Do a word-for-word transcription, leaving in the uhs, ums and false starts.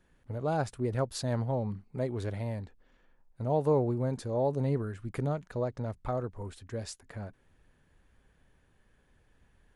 When at last we had helped Sam home, night was at hand, and although we went to all the neighbors, we could not collect enough powder post to dress the cut.